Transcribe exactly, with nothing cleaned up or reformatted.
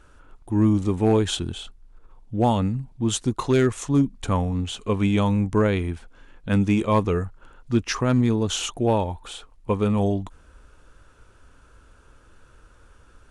grew the voices. One was the clear flute tones of a young brave, and the other the tremulous squawks of an old